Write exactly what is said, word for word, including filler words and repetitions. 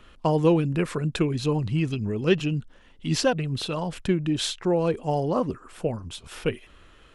Although indifferent to his own heathen religion, he set himself to destroy all other forms of faith.